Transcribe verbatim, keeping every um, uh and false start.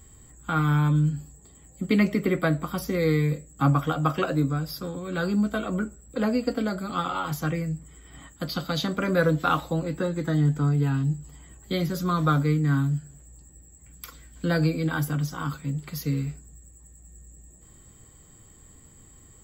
Um, yung pinagtitripan pa kasi ah, bakla-bakla, diba? So, lagi mo talaga, lagi ka talagang aasarin. At saka, syempre, meron pa akong, ito, kita nyo to, yan. Yan, isa sa mga bagay na laging inaasar sa akin. Kasi,